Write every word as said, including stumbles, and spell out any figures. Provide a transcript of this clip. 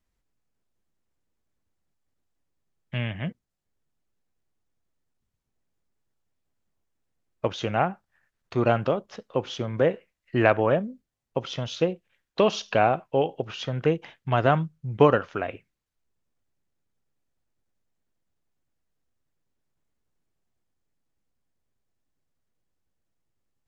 Ujú. Opción A, Turandot. Opción B, La Bohème. Opción C, Tosca. O opción D, Madame Butterfly.